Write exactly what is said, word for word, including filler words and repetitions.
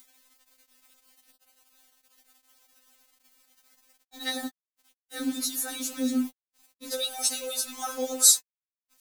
É, é muito diferente mesmo. E também gostei muito do Marvelous.